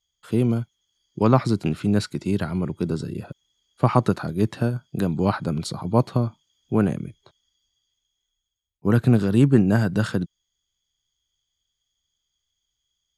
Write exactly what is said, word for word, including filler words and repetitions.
خيمة ولاحظت إن في ناس كتير عملوا كده زيها، فحطت حاجتها جنب واحدة من صحباتها ونامت. ولكن الغريب إنها دخلت